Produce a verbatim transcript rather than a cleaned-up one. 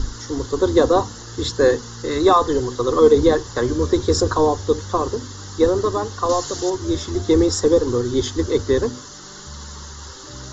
yumurtadır ya da işte e, yağlı yumurtadır. Öyle yer, yani yumurtayı kesin kahvaltıda tutardım. Yanında ben kahvaltıda bol yeşillik yemeyi severim, böyle yeşillik eklerim.